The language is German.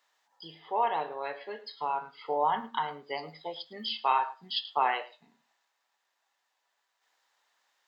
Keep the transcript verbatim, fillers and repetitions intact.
Die Vorderläufe tragen vorn einen senkrechten schwarzen Streifen.